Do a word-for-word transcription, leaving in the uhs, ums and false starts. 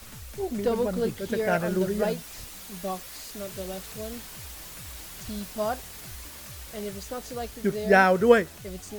double click here on the right box, not the left one. Teapot. And if it's not selected there, if it's